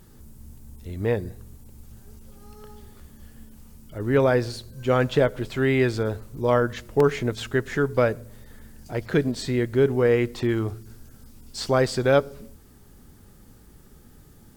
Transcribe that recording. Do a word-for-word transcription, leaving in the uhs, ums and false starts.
Amen. I realize John chapter three is a large portion of Scripture, but I couldn't see a good way to slice it up